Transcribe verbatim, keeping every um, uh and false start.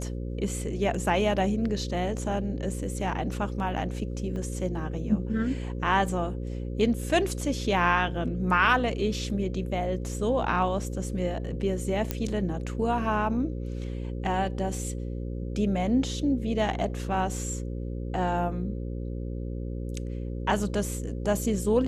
ist, ist ja, sei ja dahingestellt, sondern es ist ja einfach mal ein fiktives Szenario. Mhm. Also in fünfzig Jahren male ich mir die Welt so aus, dass wir, wir sehr viele Natur haben, äh, dass die Menschen wieder etwas, ähm, also dass, dass sie so